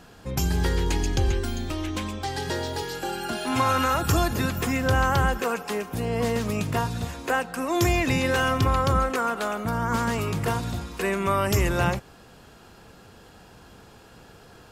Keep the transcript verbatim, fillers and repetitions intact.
मन खोजुथिला गोटे प्रेमिका ताकू मिलिला मनर नायिका प्रेम हेला।